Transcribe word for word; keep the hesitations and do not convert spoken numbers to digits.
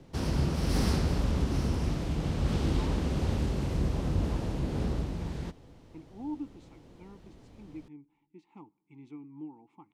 And all that the psychotherapist can give him is help in his own moral fight.